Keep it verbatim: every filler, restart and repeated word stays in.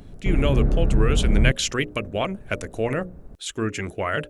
"Do you know the poulterer's in the next street but one, at the corner?" Scrooge inquired.